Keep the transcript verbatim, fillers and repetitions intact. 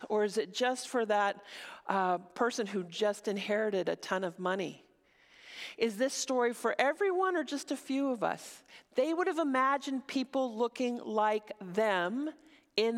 Or is it just for that uh, person who just inherited a ton of money? Is this story for everyone or just a few of us? They would have imagined people looking like them in